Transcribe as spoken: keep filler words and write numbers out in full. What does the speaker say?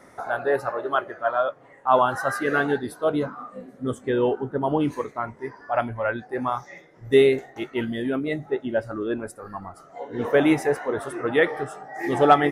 Plan de Desarrollo Marquetal avanza cien años de historia. Nos quedó un tema muy importante para mejorar el tema del de, eh, medio ambiente y la salud de nuestras mamás. Muy felices por esos proyectos, no solamente